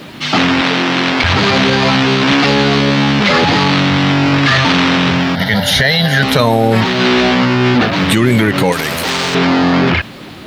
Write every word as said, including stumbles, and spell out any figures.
You can change the tone during the recording.